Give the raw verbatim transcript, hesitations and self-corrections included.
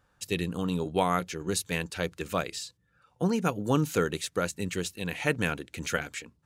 interested in owning a watch or wristband-type device. Only about one-third expressed interest in a head-mounted contraption.